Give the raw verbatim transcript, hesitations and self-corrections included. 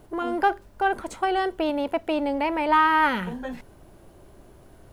มึงก็ก็ช่วยเลื่อนปีนี้ไปปีนึงได้ไหมล่ะ